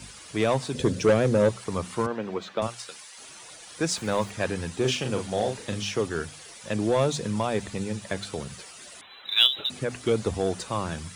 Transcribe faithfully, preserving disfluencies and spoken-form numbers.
We also took dry milk from a farm in Wisconsin. This milk had an addition of malt and sugar, and was, in my opinion, excellent. Kept good the whole time.